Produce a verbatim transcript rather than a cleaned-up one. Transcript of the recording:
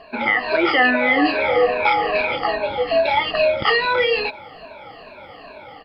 halfway done.